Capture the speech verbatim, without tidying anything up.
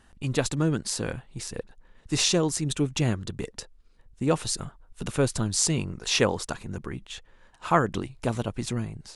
"In just a moment, sir," he said. "This shell seems to have jammed a bit." The officer, for the first time seeing the shell stuck in the breech, hurriedly gathered up his reins.